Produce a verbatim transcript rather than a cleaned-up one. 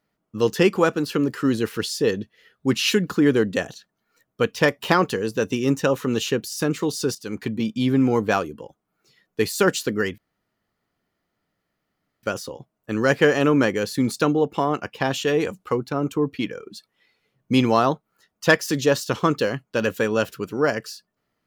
They'll take weapons from the cruiser for Sid, which should clear their debt. But Tech counters that the intel from the ship's central system could be even more valuable. They search the great vessel, and Wrecker and Omega soon stumble upon a cache of proton torpedoes. Meanwhile, Tech suggests to Hunter that if they left with Rex,